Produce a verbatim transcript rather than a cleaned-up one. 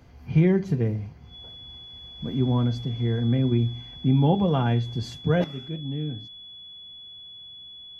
hear today what you want us to hear, and may we be mobilized to spread the good news.